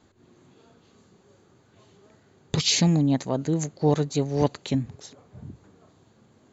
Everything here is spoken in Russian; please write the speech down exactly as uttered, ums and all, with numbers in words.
почему нет воды в городе воткинск